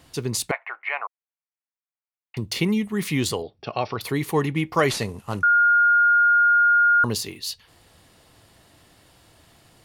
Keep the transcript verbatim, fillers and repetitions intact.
of Inspector General. Continued refusal to offer three forty B pricing on pharmacies.